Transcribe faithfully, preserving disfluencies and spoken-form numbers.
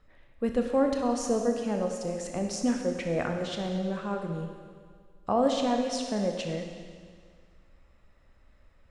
with the four tall silver candlesticks and snuffer tray on the shining mahogany, all the shabbiest furniture,